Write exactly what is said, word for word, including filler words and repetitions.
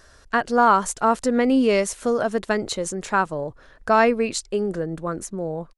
At last, after many years full of adventures and travel, Guy reached England once more.